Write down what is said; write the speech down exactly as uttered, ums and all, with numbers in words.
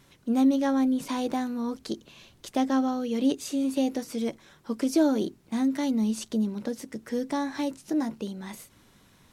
南側に祭壇を置き、北側をより神聖とする北上位、南海の意識に基づく空間配置となっています。